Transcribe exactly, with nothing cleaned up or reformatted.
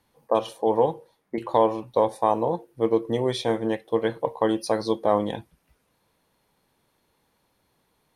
Darfuru i Kordofanu wyludniły się w niektórych okolicach zupełnie